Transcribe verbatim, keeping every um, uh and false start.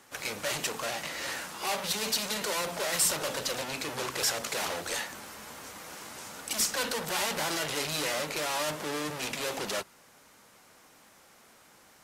बह चुका है। अब ये चीजें तो आपको ऐसा पता चलेंगी कि मुल्क के साथ क्या हो गया। इसका तो वाहिद हल यही है कि आप मीडिया को